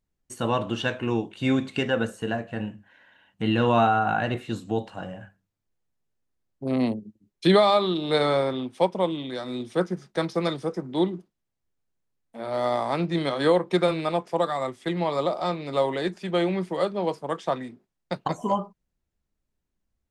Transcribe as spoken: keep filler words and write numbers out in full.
لسه برضه شكله كيوت كده، بس لا كان اللي هو عارف يظبطها يعني. مم. في بقى ال- الفترة اللي يعني اللي فاتت، الكام سنة اللي فاتت دول، آه عندي معيار كده ان انا اتفرج على الفيلم ولا لا، ان لو لقيت فيه بيومي فؤاد ما بتفرجش عليه. اصلا